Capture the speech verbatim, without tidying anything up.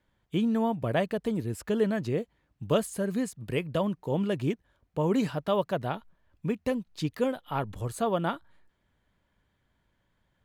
ᱤᱧ ᱱᱚᱣᱟ ᱵᱟᱰᱟᱭ ᱠᱟᱛᱮᱧ ᱨᱟᱹᱥᱠᱟᱹ ᱞᱮᱱᱟ ᱡᱮ ᱵᱟᱥ ᱥᱟᱨᱵᱷᱤᱥ ᱵᱨᱮᱠᱰᱟᱣᱩᱱ ᱠᱚᱢ ᱞᱟᱹᱜᱤᱫ ᱯᱟᱹᱣᱲᱤᱭ ᱦᱟᱛᱟᱣ ᱟᱠᱟᱫᱟ, ᱢᱤᱫᱴᱟᱝ ᱪᱤᱠᱟᱹᱲ ᱟᱨ ᱵᱷᱚᱨᱥᱟᱣᱟᱱᱟᱜ